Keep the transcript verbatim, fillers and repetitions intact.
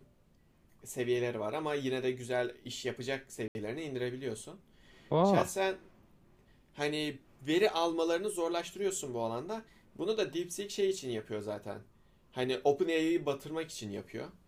seviyeleri var ama yine de güzel iş yapacak seviyelerine indirebiliyorsun. Aa. Şahsen hani veri almalarını zorlaştırıyorsun bu alanda. Bunu da DeepSeek şey için yapıyor zaten. Hani OpenAI'yi batırmak için yapıyor.